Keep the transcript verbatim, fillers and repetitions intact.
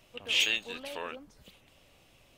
Shaded for it.